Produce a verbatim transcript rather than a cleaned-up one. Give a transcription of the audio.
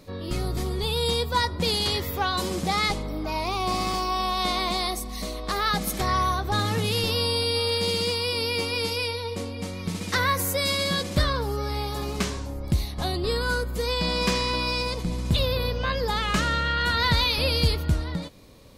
You delivered me from darkness at Calvary. I see you doing a new thing in my life.